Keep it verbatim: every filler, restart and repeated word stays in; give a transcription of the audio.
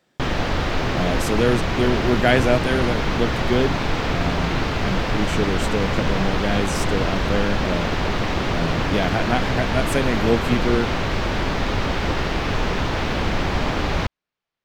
Uh, so there's there were guys out there that looked good. Um, I'm pretty sure there's still a couple more guys still out there. But uh, yeah, not not saying a goalkeeper.